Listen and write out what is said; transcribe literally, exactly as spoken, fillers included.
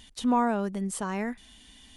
Tomorrow then, sire.